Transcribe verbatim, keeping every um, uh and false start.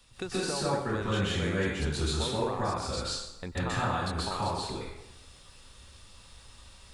This self-replenishing matrix is a slow process, and time is costly.